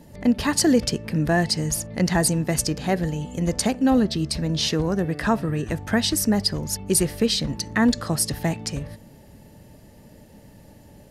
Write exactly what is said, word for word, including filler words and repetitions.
and catalytic converters, and has invested heavily in the technology to ensure the recovery of precious metals is efficient and cost-effective.